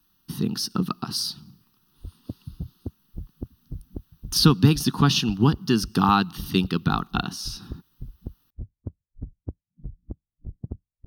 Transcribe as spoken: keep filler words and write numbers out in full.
thinks of us. So it begs the question, what does God think about us?